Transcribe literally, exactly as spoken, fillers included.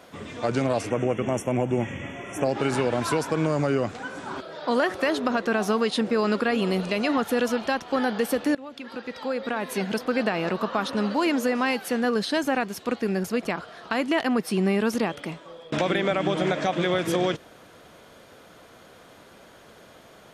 Один раз, это было в пятнадцатом году, стал призером. Все остальное мое. Олег теж багаторазовий чемпіон України. Для нього це результат понад десяти років кропіткої праці. Розповідає, рукопашним боєм займається не лише заради спортивних звитяг, а й для емоційної розрядки. Во время роботи накоплюється